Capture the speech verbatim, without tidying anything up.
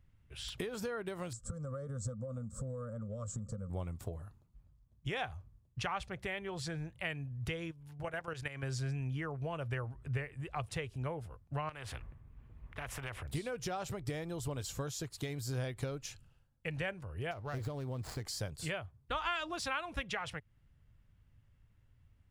Is there a difference between the Raiders at one and four and Washington at one and four? Yeah. Josh McDaniels and, and Dave, whatever his name is, in year one of their, their of taking over. Ron isn't. That's the difference. Do you know Josh McDaniels won his first six games as a head coach? In Denver, yeah, right. He's only won six cents. Yeah. No, uh, listen, I don't think Josh McDaniels